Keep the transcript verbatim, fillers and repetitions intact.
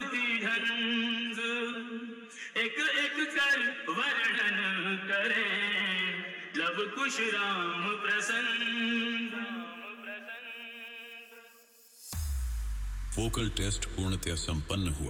एक एक कर वर्णन करे लव कुश राम प्रसन्न। वोकल टेस्ट पूर्णतः संपन्न हुआ।